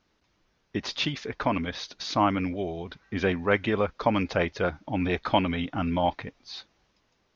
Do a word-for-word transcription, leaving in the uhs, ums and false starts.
Its chief economist, Simon Ward, is a regular commentator on the economy and markets.